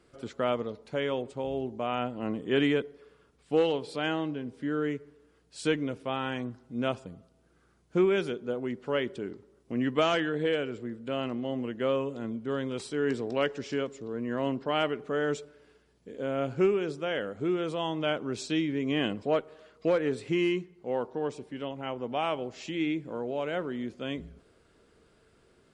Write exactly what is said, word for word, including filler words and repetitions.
Describe it a tale told by an idiot, full of sound and fury, signifying nothing. Who is it that we pray to? When you bow your head, as we've done a moment ago, and during this series of lectureships or in your own private prayers, uh, who is there? Who is on that receiving end? What What is he, or of course, if you don't have the Bible, she, or whatever you think,